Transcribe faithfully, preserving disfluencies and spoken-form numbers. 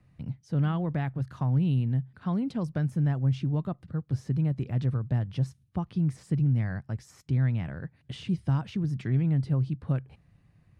So now we're back with Colleen. Colleen tells Benson that when she woke up, the perp was sitting at the edge of her bed, just fucking sitting there, like staring at her. She thought she was dreaming until he put